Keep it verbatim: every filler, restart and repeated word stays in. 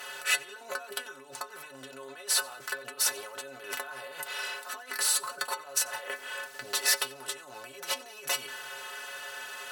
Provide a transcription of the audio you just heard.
श्रीलंका के लोकल व्यंजनों में स्वाद का जो संयोजन मिलता है वह एक सुखद खुलासा है जिसकी मुझे उम्मीद ही नहीं थी।